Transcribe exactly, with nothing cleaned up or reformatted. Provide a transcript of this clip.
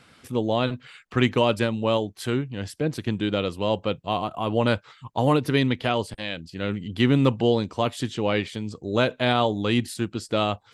to the line pretty goddamn well too. You know, Spencer can do that as well, but I, I want to, I want it to be in Mikal's hands. You know, give him the ball in clutch situations. Let our lead superstar